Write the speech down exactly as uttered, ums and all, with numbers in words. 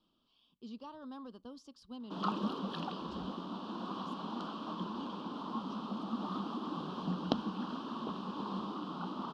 is you got to remember that those six women were